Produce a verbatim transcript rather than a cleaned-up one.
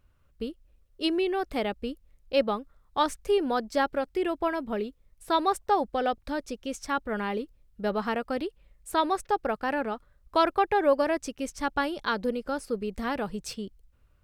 Immunotherapy ଏବଂ ଅସ୍ଥିମଜ୍ଜା ପ୍ରତିରୋପଣ ଭଳି ସମସ୍ତ ଉପଲବ୍ଧ ଚିକିତ୍ସା ପ୍ରଣାଳୀ ବ୍ୟବହାର କରି ସମସ୍ତ ପ୍ରକାରର କର୍କଟ ରୋଗର ଚିକିତ୍ସା ପାଇଁ ଆଧୁନିକ ସୁବିଧା ରହିଛି ।